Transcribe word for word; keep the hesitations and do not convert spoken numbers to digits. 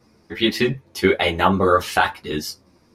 Attributed to a number of factors.